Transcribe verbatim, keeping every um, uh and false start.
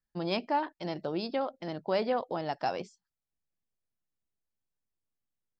muñeca, en el tobillo, en el cuello o en la cabeza.